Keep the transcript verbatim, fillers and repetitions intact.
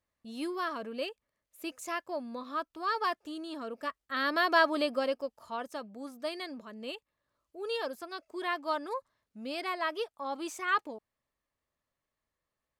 युवाहरूले शिक्षाको महत्त्व वा तिनीहरूका आमाबाबुले गरेको खर्च बुझ्दैनन् भन्ने उनीहरूसँग कुरा गर्नु मेरा लागि अभिशाप हो।